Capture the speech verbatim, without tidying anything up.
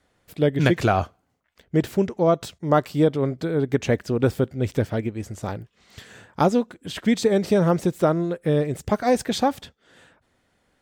geschickt. Na klar. Mit Fundort markiert und äh, gecheckt. So, das wird nicht der Fall gewesen sein. Also Quietscheentchen haben es jetzt dann äh, ins Packeis geschafft.